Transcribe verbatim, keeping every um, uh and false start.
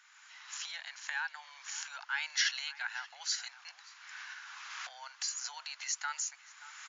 vier Entfernungen für einen Schläger herausfinden und so die Distanzen